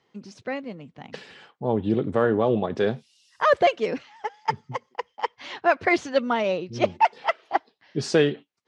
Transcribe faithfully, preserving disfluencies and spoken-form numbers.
to spread anything. Well, you look very well, my dear. Oh, thank you. A person of my age. You see,